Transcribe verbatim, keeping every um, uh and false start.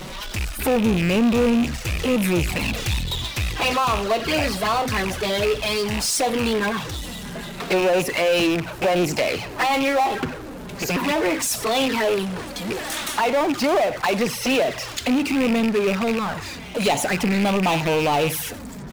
for remembering everything. Hey Mom, what day is Valentine's Day in seventy-nine? It was a Wednesday. And you're right. You've never explained how you do it. I don't do it. I just see it. And you can remember your whole life. Yes, I can remember my whole life.